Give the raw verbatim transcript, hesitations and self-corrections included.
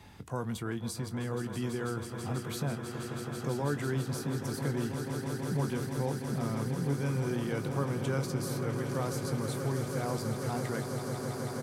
Departments or agencies may already be there one hundred percent. The larger agencies, it's going to be more difficult. Uh, within the uh, Department of Justice, uh, we process almost forty thousand contract